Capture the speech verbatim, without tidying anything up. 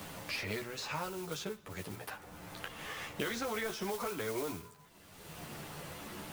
죄를 사하는 것을 보게 됩니다. 여기서 우리가 주목할 내용은